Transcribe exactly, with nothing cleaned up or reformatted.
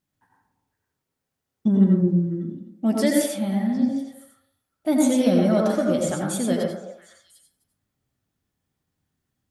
嗯，我之前，但其实也没有特别详细的